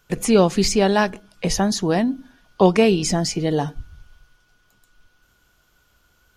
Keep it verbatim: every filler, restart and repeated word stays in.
Bertsio ofizialak esan zuen hogei izan zirela.